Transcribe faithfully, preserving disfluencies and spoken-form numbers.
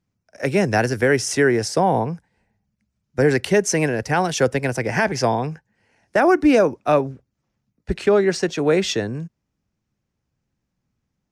again, that is a very serious song, but there's a kid singing at a talent show thinking it's like a happy song. That would be a, a peculiar situation.